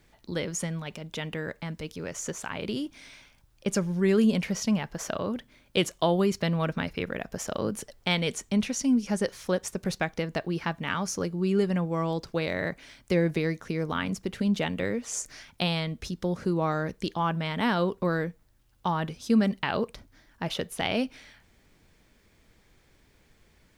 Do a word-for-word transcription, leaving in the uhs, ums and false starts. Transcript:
lives in like a gender ambiguous society. It's a really interesting episode. It's always been one of my favorite episodes. And it's interesting because it flips the perspective that we have now. So like we live in a world where there are very clear lines between genders, and people who are the odd man out, or odd human out, I should say,